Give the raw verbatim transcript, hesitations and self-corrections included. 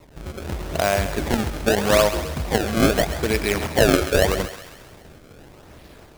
and continue to perform well. Absolutely important for them.